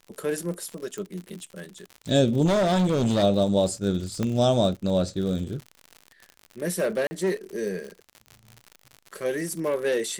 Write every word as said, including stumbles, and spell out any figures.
Bu karizma kısmı da çok ilginç bence. Evet, bunu hangi oyunculardan bahsedebilirsin? Var mı aklında başka bir oyuncu? Mesela bence e, karizma ve şey